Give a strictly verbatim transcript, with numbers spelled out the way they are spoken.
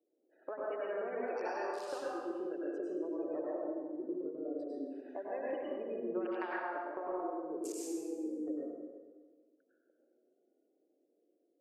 Like in America, I was shocked to that this is not the American Americans don't have a problem with